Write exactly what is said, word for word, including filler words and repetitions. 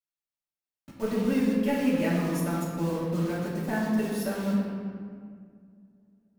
Och det brukar ligga någonstans på hundrasjuttiofem tusen